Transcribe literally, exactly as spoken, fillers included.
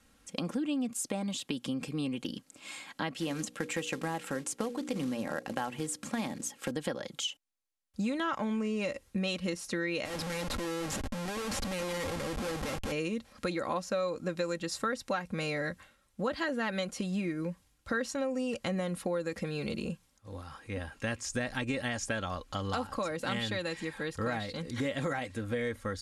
including its Spanish-speaking community. I P M's Patricia Bradford spoke with the new mayor about his plans for the village. You not only made history as Rantoul's newest mayor in over a decade, but you're also the village's first Black mayor. What has that meant to you personally and then for the community? Oh, wow, yeah, that's that. I get asked that a, a lot. Of course, I'm and, sure that's your first question. Right, yeah, right, the very first